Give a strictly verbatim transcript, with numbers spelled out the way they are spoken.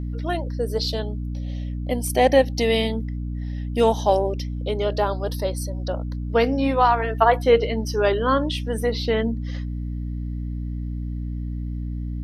plank position instead of doing your hold in your downward facing dog. When you are invited into a lunge position,